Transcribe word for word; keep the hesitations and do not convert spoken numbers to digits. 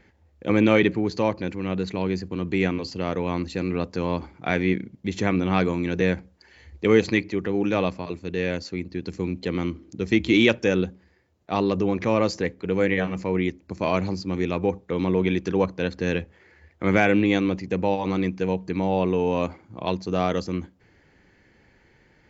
ja, men nöjd i provstarten. Jag tror han hade slagit sig på något ben och sådär. Och han kände väl att det var, nej, vi, vi kör hem den här gången. Och det, det var ju snyggt gjort av Olle i alla fall. För det såg inte ut att funka. Men då fick ju Etel alla dånklara streck. Och det var ju redan en favorit på förhand som man ville ha bort. Och man låg lite lågt där efter ja, med värmningen. Man tyckte banan inte var optimal och, och allt sådär. Och sen